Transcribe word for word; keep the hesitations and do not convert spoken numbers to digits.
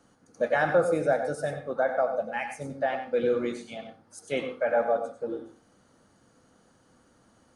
The campus is adjacent to that of the Maximilian Belarusian State Pedagogical